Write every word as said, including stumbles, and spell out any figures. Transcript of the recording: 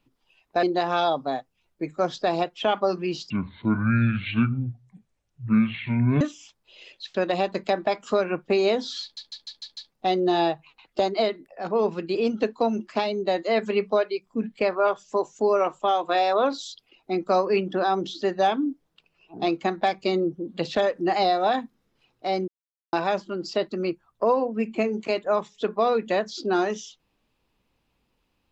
in the harbour because they had trouble with the freezing business. So they had to come back for repairs. And uh, then uh, over the intercom came that everybody could get off for four or five hours and go into Amsterdam and come back in the certain hour. And my husband said to me, oh, we can get off the boat. That's nice.